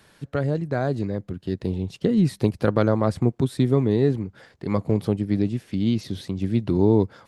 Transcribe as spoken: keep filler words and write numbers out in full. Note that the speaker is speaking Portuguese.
Para a realidade, né? Porque tem gente que é isso, tem que trabalhar o máximo possível mesmo, tem uma condição de vida difícil, se endividou,